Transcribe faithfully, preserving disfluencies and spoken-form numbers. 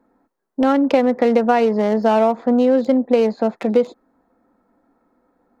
Non-chemical devices are often used in place of traditional